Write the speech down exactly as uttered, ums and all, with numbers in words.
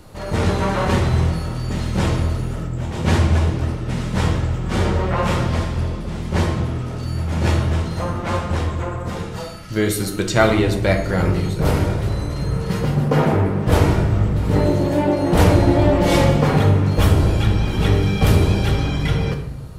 Versus Battalia's background music.